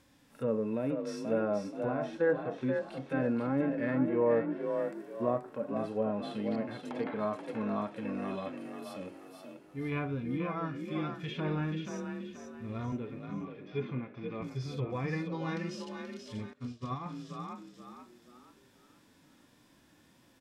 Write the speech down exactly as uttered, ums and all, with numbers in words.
So the lights uh, flash there, so please keep that in mind, and your lock button as well, so you might have to take it off to unlock it and relock it. So here we have the U R fisheye lens. No, that one doesn't come off. It's this one that comes off. This is a wide angle lens, and it comes off.